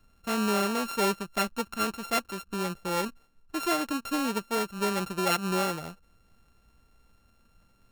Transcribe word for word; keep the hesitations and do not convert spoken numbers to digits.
Can normal, safe, effective contraceptives be employed before we continue to force women to the abnormal?